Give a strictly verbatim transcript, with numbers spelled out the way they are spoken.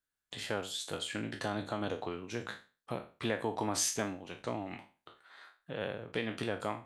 şarj istasyonu, bir tane kamera koyulacak. Plaka okuma sistemi olacak, tamam mı? Ee, benim plakam